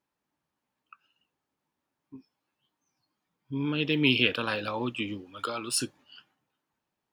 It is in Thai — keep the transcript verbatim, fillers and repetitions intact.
ไม่ได้มีเหตุอะไร แล้วอยู่ ๆ มันก็รู้สึก